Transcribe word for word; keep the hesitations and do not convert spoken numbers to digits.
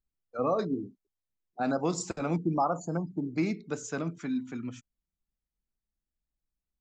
يا راجل، انا بص، انا ممكن ما اعرفش انام في البيت، بس انام في ال- في المشروع.